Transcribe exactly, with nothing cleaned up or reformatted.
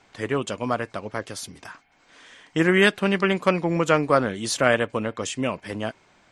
데려오자고 말했다고 밝혔습니다. 이를 위해 토니 블링컨 국무장관을 이스라엘에 보낼 것이며